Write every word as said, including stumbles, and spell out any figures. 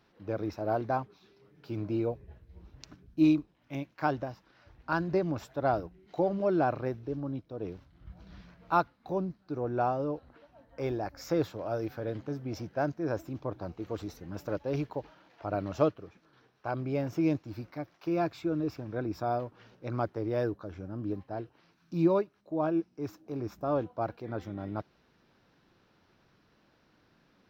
de Risaralda, Quindío y eh, Caldas han demostrado cómo la red de monitoreo ha controlado el acceso a diferentes visitantes a este importante ecosistema estratégico para nosotros. También se identifica qué acciones se han realizado en materia de educación ambiental y hoy cuál es el estado del Parque Nacional Natural.